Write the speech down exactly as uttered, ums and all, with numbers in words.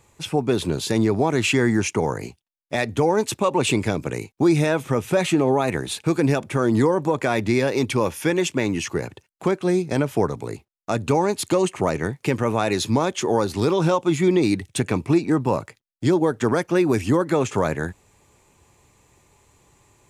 successful business and you want to share your story. At Dorrance Publishing Company, we have professional writers who can help turn your book idea into a finished manuscript quickly and affordably. A Dorrance ghostwriter can provide as much or as little help as you need to complete your book. You'll work directly with your ghostwriter